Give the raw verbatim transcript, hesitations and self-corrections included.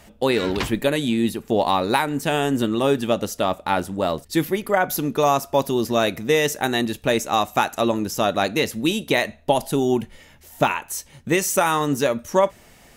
oil, which we're going to use for our lanterns and loads of other stuff as well. So if we grab some glass bottles like this and then just place our fat along the side like this, we get bottled fat. This sounds uh, proper.